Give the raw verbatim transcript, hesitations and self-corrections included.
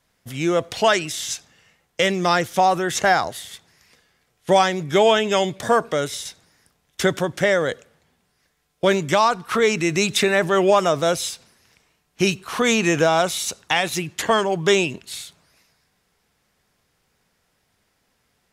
you a place in my Father's house, for I'm going on purpose to prepare it. When God created each and every one of us, he created us as eternal beings.